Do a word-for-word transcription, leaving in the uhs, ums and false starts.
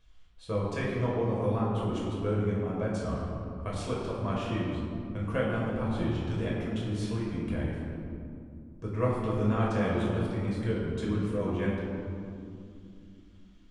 So, taking up one of the lamps which was burning at my bedside, I slipped off my shoes and crept down the passage to the entrance of his sleeping cave. The draught of the night air was lifting his curtain to and fro gently.